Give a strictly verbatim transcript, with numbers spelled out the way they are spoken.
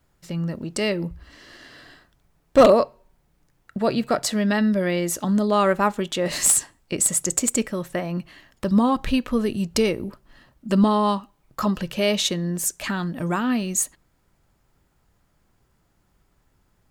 thing that we do. But what you've got to remember is, on the law of averages, it's a statistical thing. The more people that you do, the more complications can arise.